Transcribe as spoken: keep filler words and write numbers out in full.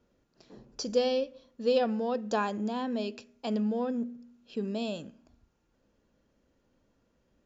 Today, they are more dynamic and more humane.